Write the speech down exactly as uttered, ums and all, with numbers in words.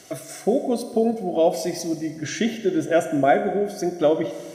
Fokuspunkt, worauf sich so die Geschichte des ersten Mai beruft, sind, glaube ich,